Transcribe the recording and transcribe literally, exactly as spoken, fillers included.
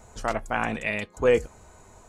try to find a quick